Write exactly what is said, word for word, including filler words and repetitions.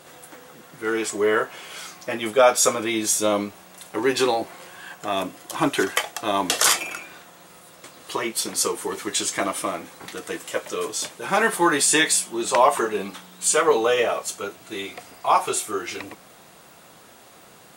various wear. And you've got some of these um, original um, hunter um, plates and so forth, which is kind of fun that they've kept those. The Hunter forty-six was offered in several layouts, but the office version